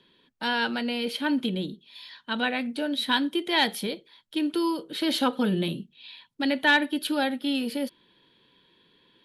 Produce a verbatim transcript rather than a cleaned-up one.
আহ, মানে শান্তি নেই। আবার একজন শান্তিতে আছে কিন্তু সে সফল নেই, মানে তার কিছু আর কি সে